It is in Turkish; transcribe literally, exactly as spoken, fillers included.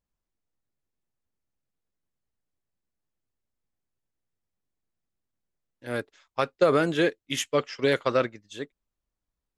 Evet. Hatta bence iş bak şuraya kadar gidecek.